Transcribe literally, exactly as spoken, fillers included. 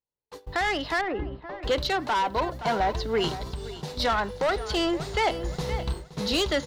Hurry, hurry! Get your Bible and let's read. John fourteen six. Jesus